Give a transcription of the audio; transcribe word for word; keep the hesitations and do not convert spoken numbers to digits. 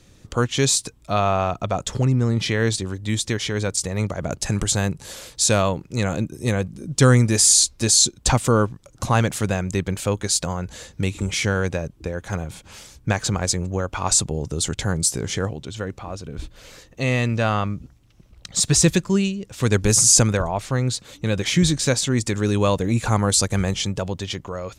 purchased uh, about twenty million shares. They reduced their shares outstanding by about ten percent. So, you know, you know, during this this tougher climate for them, they've been focused on making sure that they're kind of maximizing where possible those returns to their shareholders. Very positive. And um, specifically for their business, some of their offerings, you know, their shoes accessories did really well. Their e-commerce, like I mentioned, double-digit growth.